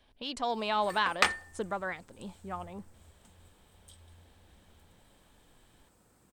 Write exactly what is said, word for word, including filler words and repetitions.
He told me all about it, said Brother Anthony, yawning.